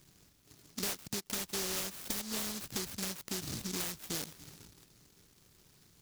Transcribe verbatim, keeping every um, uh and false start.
but because there was someone Christmas is lifeless.